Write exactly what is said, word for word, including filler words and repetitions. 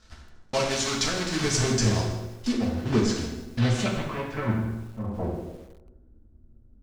On his return to his hotel, he ordered whiskey in a sepulchral tone.